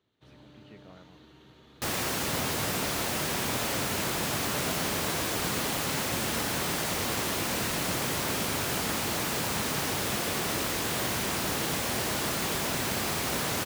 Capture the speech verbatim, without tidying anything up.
C'est compliqué quand même.